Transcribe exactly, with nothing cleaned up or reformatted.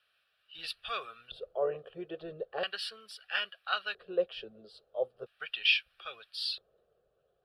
His poems are included in Anderson's and other collections of the British poets.